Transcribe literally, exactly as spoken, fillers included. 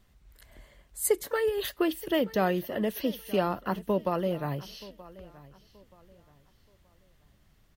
Sut mae eich gweithredoedd yn effeithio ar bobl eraill?